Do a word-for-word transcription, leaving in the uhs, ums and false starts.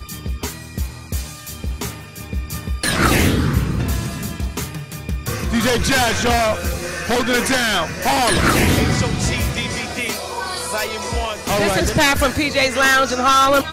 D J Jazz, y'all, holding it down, Harlem. H O T D V D, Volume one. This right. is Pat from P J's Lounge in Harlem.